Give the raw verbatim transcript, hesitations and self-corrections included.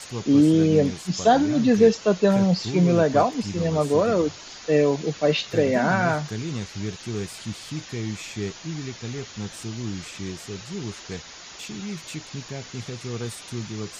E, e sabe me dizer se tá tendo um filme legal no cinema agora? Ou, é, ou vai estrear? Чаевичек никак не хотел расстегиваться,